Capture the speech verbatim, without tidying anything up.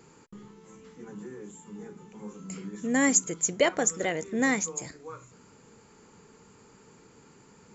настя тебя поздравит настя